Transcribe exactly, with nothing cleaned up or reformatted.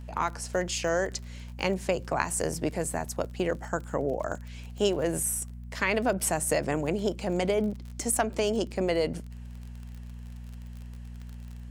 Oxford shirt and fake glasses because that's what Peter Parker wore. He was kind of obsessive, and when he committed to something, he committed